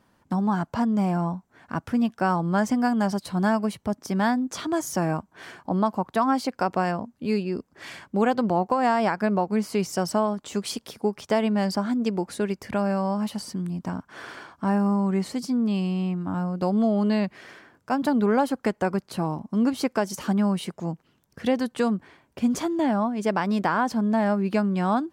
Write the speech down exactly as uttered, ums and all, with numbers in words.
너무 아팠네요. 아프니까 엄마 생각나서 전화하고 싶었지만 참았어요. 엄마 걱정하실까봐요. 유유. 뭐라도 먹어야 약을 먹을 수 있어서 죽 시키고 기다리면서 한디 목소리 들어요 하셨습니다. 아유 우리 수진님 아유 너무 오늘 깜짝 놀라셨겠다 그쵸? 응급실까지 다녀오시고 그래도 좀 괜찮나요? 이제 많이 나아졌나요? 위경련?